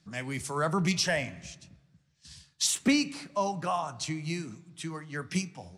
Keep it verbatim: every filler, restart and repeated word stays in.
May we forever be changed. Speak, O God, to you, to your people.